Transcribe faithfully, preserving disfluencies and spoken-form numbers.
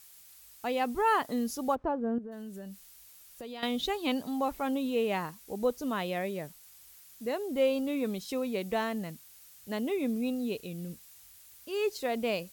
Oyabra nsu bota zenzenzen. Sa yanhwe hen mbofra no ye a, wobotum ayere. Dem day no yumhyew ye danan, na no yumwin ye enum. Each day,